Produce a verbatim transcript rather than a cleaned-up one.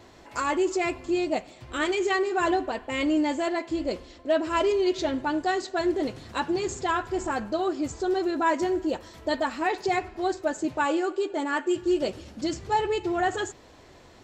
आदि चेक किए गए। आने जाने वालों पर पैनी नजर रखी गई। प्रभारी निरीक्षण पंकज पंत ने अपने स्टाफ के साथ दो हिस्सों में विभाजन किया तथा हर चेक पोस्ट पर सिपाहियों की तैनाती की गई, जिस पर भी थोड़ा सा